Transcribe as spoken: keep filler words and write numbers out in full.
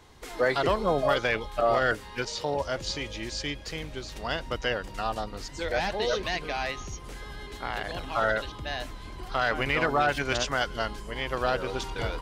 Break I don't know where they uh, where this whole F C G C team just went, but they are not on this. They're at the Schmet, guys. Alright, alright. Alright, we need to ride to the Schmet then. We need to ride to the Schmet.